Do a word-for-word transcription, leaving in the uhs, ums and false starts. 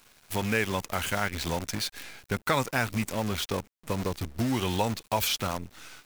van Nederland agrarisch land is, dan kan het eigenlijk niet anders dat, dan dat de boeren land afstaan